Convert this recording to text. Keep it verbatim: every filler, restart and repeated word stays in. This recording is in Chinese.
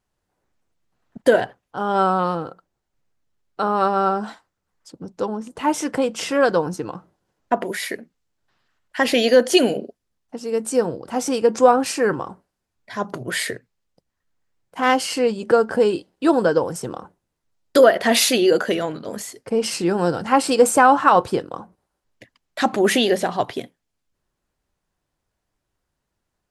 对，呃呃，什么东西？它是可以吃的东西吗？它不是，它是一个静物，它是一个静物，它是一个装饰吗？它不是，它是一个可以用的东西吗？对，它是一个可以用的东西，可以使用的东西，它是一个消耗品吗？它不是一个消耗品，